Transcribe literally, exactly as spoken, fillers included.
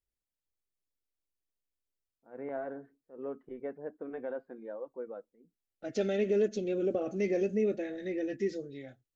अरे यार, चलो ठीक है, तो तुमने गलत सुन लिया होगा, कोई बात नहीं। अच्छा, मैंने गलत सुन लिया, मतलब आपने गलत नहीं बताया, मैंने गलत ही सुन लिया।